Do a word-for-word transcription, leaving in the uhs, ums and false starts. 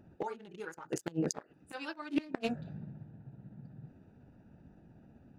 or even a video response explaining your story. So we look forward to hearing from you.